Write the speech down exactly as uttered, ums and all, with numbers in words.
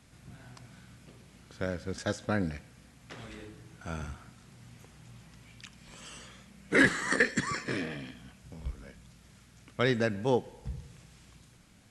Suspend. Oh, yeah. uh. What is that book?